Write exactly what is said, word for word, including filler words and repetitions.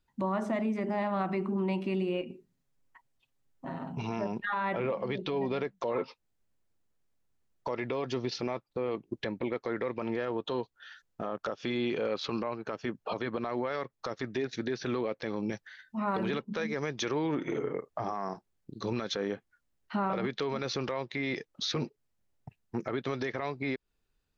बहुत सारी जगह है वहां पे घूमने के लिए। अ, हम्म। घाट और अभी तो वगैरह। उधर एक कॉरिडोर जो विश्वनाथ टेम्पल का कॉरिडोर बन गया है, वो तो अ, काफी अ, सुन रहा हूँ कि काफी भव्य बना हुआ है, और काफी देश विदेश से लोग आते हैं घूमने। तो हाँ। मुझे लगता है कि हमें जरूर अ, हाँ, घूमना चाहिए। और हाँ। अभी तो मैंने सुन रहा हूँ कि सुन अभी तो मैं देख रहा हूँ कि